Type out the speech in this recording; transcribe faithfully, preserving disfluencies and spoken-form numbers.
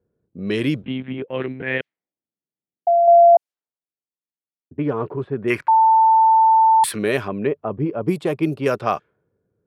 मेरी बीवी और मैं आंखों से देख इसमें हमने अभी-अभी चेक इन किया था।